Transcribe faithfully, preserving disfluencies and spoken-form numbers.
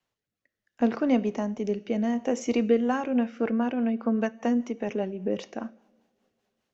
Alcuni abitanti del pianeta si ribellarono e formarono i Combattenti per la Libertà.